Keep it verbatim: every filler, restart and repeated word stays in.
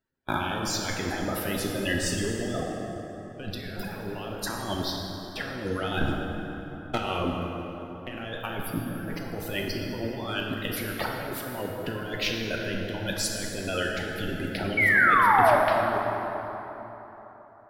eyes so I can have my face up in there and see her well. But dude, I've had a lot of times turn and run. Um, and I, I've learned a couple things. Number one, if you're coming from a direction that they don't expect another turkey to be coming from, like if you're coming